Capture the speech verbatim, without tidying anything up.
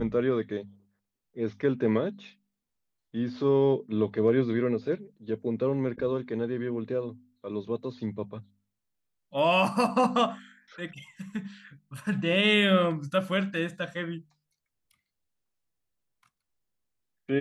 comentario de que es que el Temach hizo lo que varios debieron hacer y apuntar a un mercado al que nadie había volteado, a los vatos sin papá. Oh, de que- damn, está fuerte, está heavy.